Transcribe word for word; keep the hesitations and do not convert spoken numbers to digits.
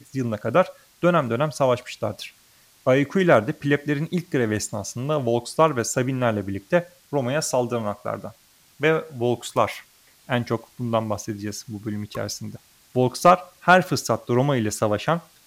yılına kadar dönem dönem savaşmışlardır. Aequiler de pleblerin ilk grevi esnasında Volskslar ve Sabinlerle birlikte Roma'ya saldıran halklardan. Ve Volskslar, en çok bundan bahsedeceğiz bu bölüm içerisinde. Volskslar her fırsatta Roma ile savaşan,